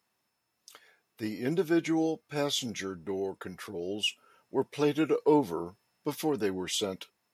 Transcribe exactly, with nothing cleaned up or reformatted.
The individual passenger door controls were plated over before they were sent.